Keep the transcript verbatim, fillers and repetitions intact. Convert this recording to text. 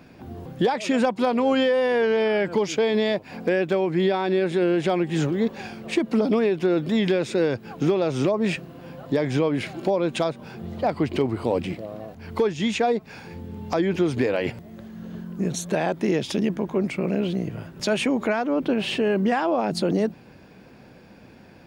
Jak się zaplanuje koszenie, to owijanie ziarnki suki, się planuje, to ile zdolasz zrobić, jak zrobisz w porę czas, jakoś to wychodzi. Kość dzisiaj, a jutro zbieraj. Niestety jeszcze nie pokończone żniwa. Co się ukradło, to już się miało, a co nie.